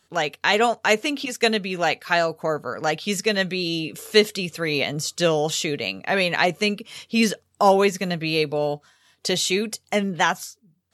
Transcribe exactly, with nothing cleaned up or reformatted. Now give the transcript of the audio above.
Like, I don't, I think he's going to be like Kyle Korver. Like, he's going to be fifty-three and still shooting. I mean, I think he's always going to be able to shoot. And that's